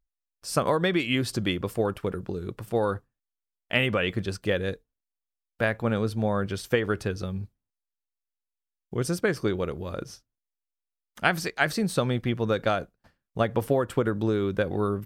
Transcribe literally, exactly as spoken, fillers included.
Some, or maybe it used to be before Twitter Blue, before anybody could just get it. Back when it was more just favoritism. Which is basically what it was. I've se- I've seen so many people that got, like before Twitter Blue, that were